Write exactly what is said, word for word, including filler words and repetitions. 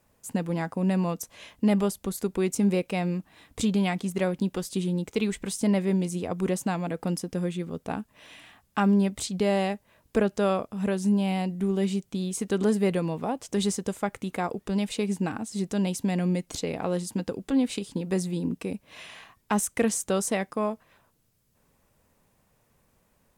nebo nějakou nemoc, nebo s postupujícím věkem přijde nějaký zdravotní postižení, který už prostě nevymizí a bude s náma do konce toho života. A mně přijde proto hrozně důležitý si tohle zvědomovat, to, že se to fakt týká úplně všech z nás, že to nejsme jenom my tři, ale že jsme to úplně všichni, bez výjimky. A skrz to se jako